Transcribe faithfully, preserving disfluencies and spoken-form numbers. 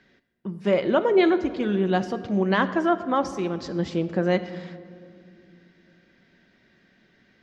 ולא מעניין אותי כאילו לעשות תמונה כזאת, מה עושים אנשים כזה?